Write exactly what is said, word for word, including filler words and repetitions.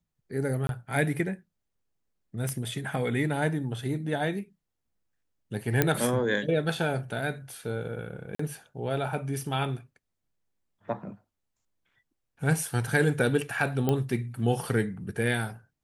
ايه ده يا جماعه؟ عادي كده؟ ناس ماشيين حوالين عادي، المشاهير دي عادي. لكن هنا في اه اسكندريه يعني. يا باشا انت قاعد في، انسى ولا حد يسمع عنك. بس فتخيل انت قابلت حد منتج مخرج بتاع